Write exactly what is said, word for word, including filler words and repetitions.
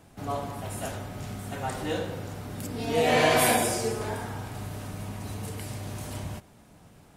Not accept. Am I clear? Yes.